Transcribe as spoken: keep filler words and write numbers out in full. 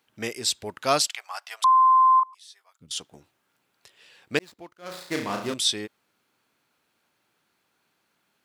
मैं इस पॉडकास्ट के माध्यम से सेवा कर सकूं। मैं इस पॉडकास्ट के माध्यम से